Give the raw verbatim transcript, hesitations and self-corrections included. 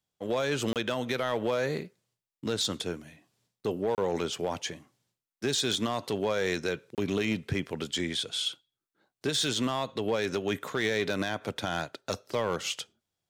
ways when we don't get our way, listen to me. The world is watching. This is not the way that we lead people to Jesus. This is not the way that we create an appetite, a thirst